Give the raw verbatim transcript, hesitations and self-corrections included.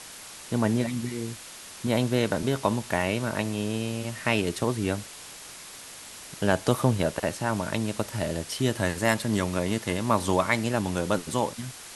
Nhưng mà như anh V như anh V bạn biết có một cái mà anh ấy hay ở chỗ gì không? Là tôi không hiểu tại sao mà anh ấy có thể là chia thời gian cho nhiều người như thế, mặc dù anh ấy là một người bận rộn nhá.